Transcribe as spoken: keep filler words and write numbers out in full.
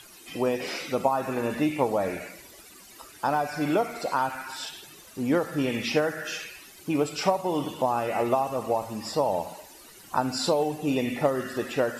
with the Bible in a deeper way. And as he looked at the European church, he was troubled by a lot of what he saw. And so he encouraged the church